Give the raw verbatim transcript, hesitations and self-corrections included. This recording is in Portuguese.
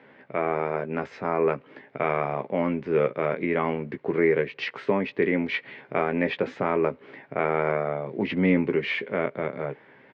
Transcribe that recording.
Uh, na sala uh, onde uh, irão decorrer as discussões. Teremos uh, nesta sala uh, os membros uh, uh,